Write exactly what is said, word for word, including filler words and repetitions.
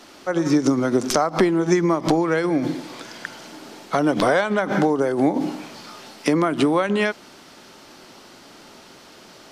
કરી દીધું. મેં કે તાપી નદીમાં પૂર આવ્યું અને ભયાનક પૂર આવ્યું, એમાં જોવાની